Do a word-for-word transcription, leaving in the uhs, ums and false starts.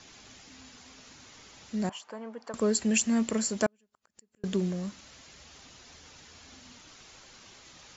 На что-нибудь такое смешное, просто так же, как ты придумала.